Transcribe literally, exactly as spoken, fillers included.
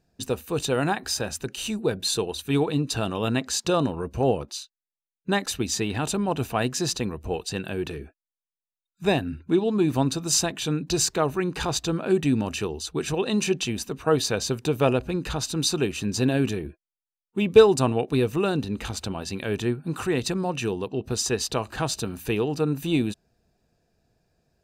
the footer and access the QWeb source for your internal and external reports. Next, we see how to modify existing reports in Odoo. Then, we will move on to the section Discovering Custom Odoo Modules, which will introduce the process of developing custom solutions in Odoo. We build on what we have learned in customizing Odoo and create a module that will persist our custom field and views